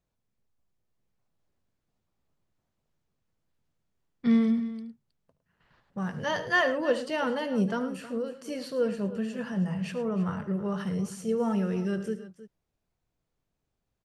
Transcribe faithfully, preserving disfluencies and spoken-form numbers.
嗯，哇，那那如果是这样，那你当初寄宿的时候不是很难受了吗？如果很希望有一个自